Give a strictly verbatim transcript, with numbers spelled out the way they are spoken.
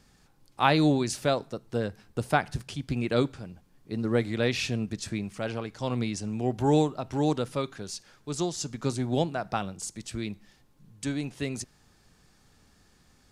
I always felt that the, the fact of keeping it open in the regulation between fragile economies and more broad, a broader focus was also because we want that balance between doing things